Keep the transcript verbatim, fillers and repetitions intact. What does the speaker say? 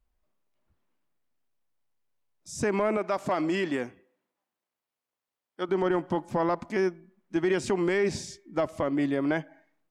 Semana da Família. Eu demorei um pouco para falar, porque deveria ser o mês da família, né?